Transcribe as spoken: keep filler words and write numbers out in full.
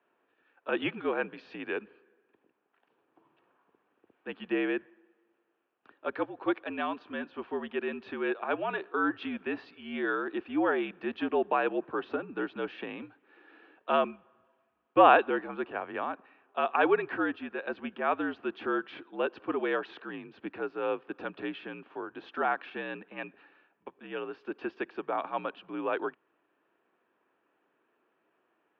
Uh, you can go ahead and be seated. Thank you, David. A couple quick announcements before we get into it. I want to urge you this year, if you are a digital Bible person, there's no shame. Um, but there comes a caveat. Uh, I would encourage you that as we gather as the church, let's put away our screens because of the temptation for distraction and, you know, the statistics about how much blue light we're